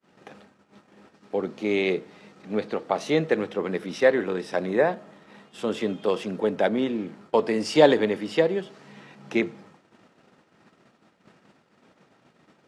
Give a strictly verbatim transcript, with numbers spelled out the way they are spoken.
Porque nuestros pacientes, nuestros beneficiarios, los de sanidad, son ciento cincuenta mil potenciales beneficiarios que